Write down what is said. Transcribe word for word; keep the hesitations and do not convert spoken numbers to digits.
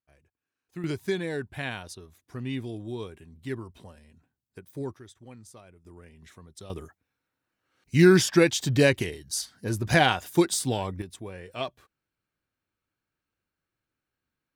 through the thin-aired pass of primeval wood and gibber plain that fortressed one side of the range from its other. Years stretched to decades as the path foot-slogged its way up